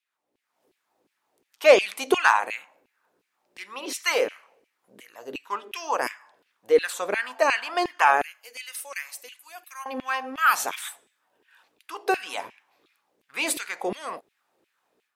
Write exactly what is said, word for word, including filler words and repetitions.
che è il titolare del Ministero dell'Agricoltura, della Sovranità Alimentare e delle Foreste, il cui acronimo è MASAF. Tuttavia, visto che comunque